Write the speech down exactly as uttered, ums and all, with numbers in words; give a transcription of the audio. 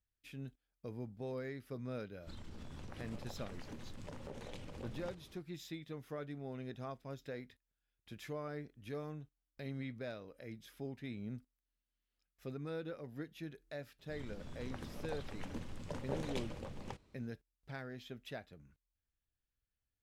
of a boy for murder, Kent Assizes. The judge took his seat on Friday morning at half past eight to try John Amy Bell, aged fourteen, for the murder of Richard F. Taylor, aged thirty, in a wood in the parish of Chatham.